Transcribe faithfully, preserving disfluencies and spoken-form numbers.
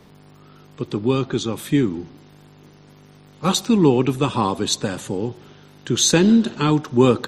but the workers are few. Ask the Lord of the harvest, therefore, to send out workers